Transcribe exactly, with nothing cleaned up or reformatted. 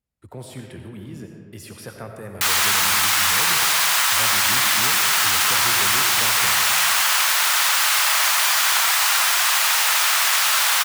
Consulte Louise et sur certains thèmes abordés dans le